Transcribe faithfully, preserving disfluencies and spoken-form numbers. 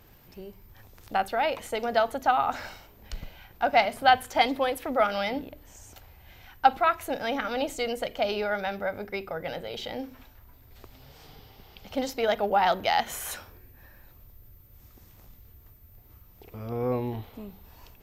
T. That's right, sigma delta tau. Okay, so that's ten points for Bronwyn. Yes. Approximately how many students at K U are a member of a Greek organization? It can just be like a wild guess. Um, hmm.